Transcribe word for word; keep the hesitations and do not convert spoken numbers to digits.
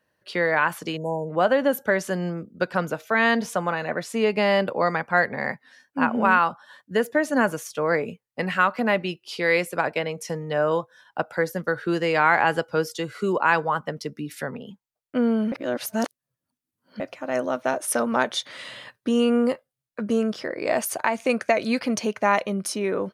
curiosity, knowing whether this person becomes a friend, someone I never see again, or my partner, that, mm-hmm. wow, this person has a story. And how can I be curious about getting to know a person for who they are as opposed to who I want them to be for me? Mm, Kat, I love that so much. Being being curious. I think that you can take that into